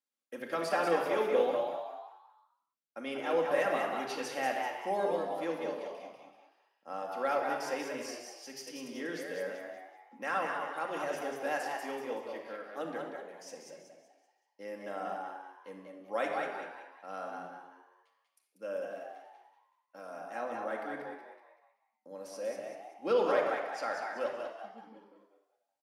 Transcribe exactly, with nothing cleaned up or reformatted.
If it comes down to a field goal, I mean, Alabama, which has had horrible field goal kicking uh, throughout Nick Saban's sixteen years there, now probably has their best field goal kicker under Nick Saban in uh, in, in Reichert, uh, the uh, Alan Reichert, I want to say Will Reichert. Sorry, Will.